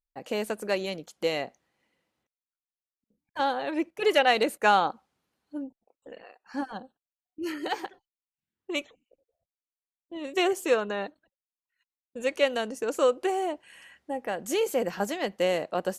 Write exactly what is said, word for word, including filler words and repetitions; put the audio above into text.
警察が家に来て、あー、びっくりじゃないですか。ほんはい。びっですよね。事件なんですよ。そうで、なんか人生で初めて私